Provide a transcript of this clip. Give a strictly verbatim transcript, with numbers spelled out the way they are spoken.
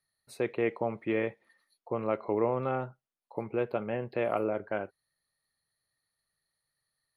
che compie con la corona completamente allargata.